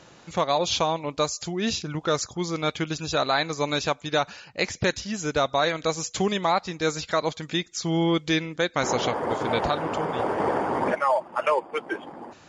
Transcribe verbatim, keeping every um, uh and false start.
vorausschauen und das tue ich, Lukas Kruse natürlich nicht alleine, sondern ich habe wieder Expertise dabei und das ist Toni Martin, der sich gerade auf dem Weg zu den Weltmeisterschaften befindet. Hallo Toni. Genau, hallo, grüß dich.